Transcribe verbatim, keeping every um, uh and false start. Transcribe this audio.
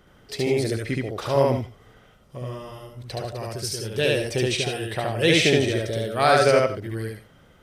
teams, and if people come, uh, we talked about this the other day, it takes you out of your accommodations, you have to have your eyes up, be ready,